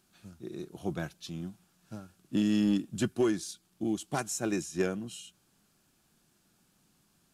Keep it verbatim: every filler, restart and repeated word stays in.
eh, Robertinho, ah. e depois os padres salesianos,